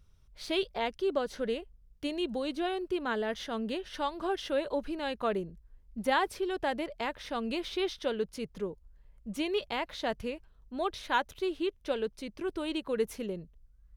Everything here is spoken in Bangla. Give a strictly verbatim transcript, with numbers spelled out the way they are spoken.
সেই একই বছরে তিনি বৈজয়ন্তীমালার সঙ্গে সংঘর্ষে অভিনয় করেন, যা ছিল তাদের একসঙ্গে শেষ চলচ্চিত্র; যিনি একসাথে মোট সাতটি হিট চলচ্চিত্র তৈরি করেছিলেন।